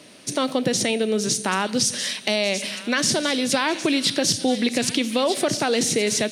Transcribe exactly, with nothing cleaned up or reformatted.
estão acontecendo nos estados, é, nacionalizar políticas públicas que vão fortalecer esse